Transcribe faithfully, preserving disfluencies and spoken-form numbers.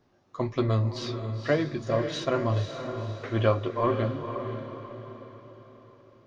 Compliments pray without ceremony, without the organ.